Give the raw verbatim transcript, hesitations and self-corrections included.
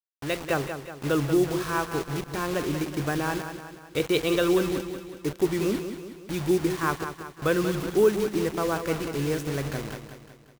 leggal ngal goobu haako gittangal e liɗɗi banana ete e ngal woni e kobi mum ɗi goobi haako bananuji ooli ine pawa kadi e yeeso leggal ngal